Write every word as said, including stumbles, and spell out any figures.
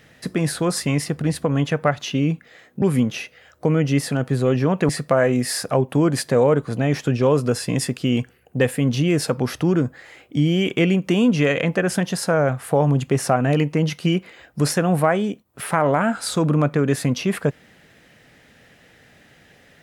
Se pensou a ciência principalmente a partir do século vinte. Como eu disse no episódio de ontem, os principais autores teóricos, né, estudiosos da ciência que defendia essa postura, e ele entende, é interessante essa forma de pensar, né? Ele entende que você não vai falar sobre uma teoria científica